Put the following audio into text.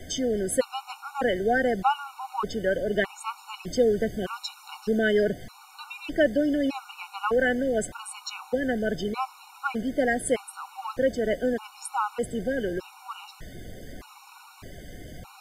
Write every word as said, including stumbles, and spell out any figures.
acțiuni se preluare bacilor organizat de Liceul Tehnologic Trei Maior. Duminică doi noiembrie de la ora nouăsprezece, Oana Marginea invită la sex cu o trecere în revista festivalului.